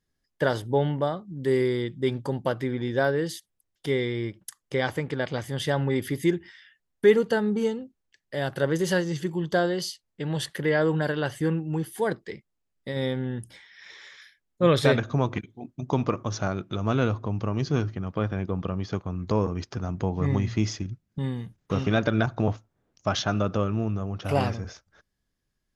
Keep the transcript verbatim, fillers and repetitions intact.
trasbomba de, de incompatibilidades que, que hacen que la relación sea muy difícil, pero también eh, a través de esas dificultades hemos creado una relación muy fuerte. Em, no lo Claro, sé. es como que un, un compro- o sea, lo malo de los compromisos es que no puedes tener compromiso con todo, ¿viste? Tampoco, es muy Mm, difícil. mm, Pero al final terminás como fallando a todo el mundo muchas claro, veces.